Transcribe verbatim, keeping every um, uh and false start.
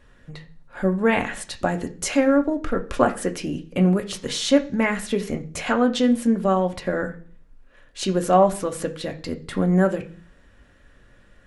Harassed by the terrible perplexity in which the shipmaster's intelligence involved her, she was also subjected to another